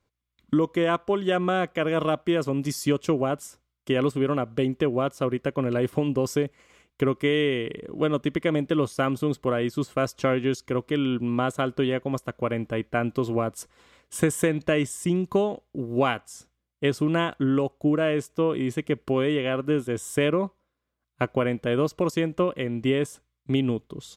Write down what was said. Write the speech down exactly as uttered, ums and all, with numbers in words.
Lo que Apple llama carga rápida son dieciocho watts, que ya lo subieron a veinte watts ahorita con el iPhone doce. Creo que, bueno, típicamente los Samsungs por ahí, sus fast chargers, creo que el más alto llega como hasta cuarenta y tantos watts. sesenta y cinco watts. Es una locura esto y dice que puede llegar desde cero a cuarenta y dos por ciento en diez minutos.